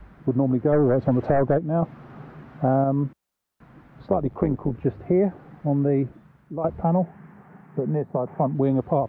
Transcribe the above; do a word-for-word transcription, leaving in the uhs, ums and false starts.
would normally go. That's on the tailgate now. Um, slightly crinkled just here on the light panel, but near side front wing apart